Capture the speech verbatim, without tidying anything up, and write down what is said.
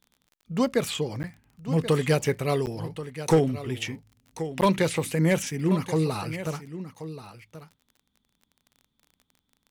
Due persone Due molto persone, legate tra loro, legate complici, tra loro, complici, pronte a sostenersi l'una con l'altra, l'una con l'altra